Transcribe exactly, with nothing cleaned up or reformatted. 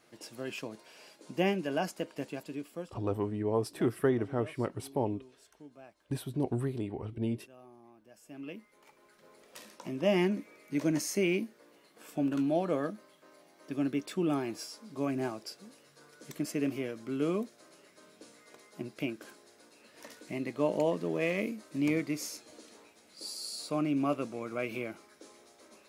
It's very short. Then the last step that you have to do first... At level view, I was too afraid of how she might respond. This was not really what had been eaten. The, the assembly. And then you're going to see from the motor, there are going to be two lines going out. You can see them here, blue and pink. And they go all the way near this Sony motherboard right here.